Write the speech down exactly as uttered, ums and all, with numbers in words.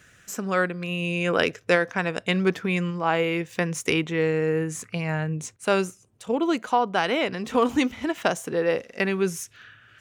similar to me. Like they're kind of in between life and stages. And so I was totally called that in and totally manifested it. And it was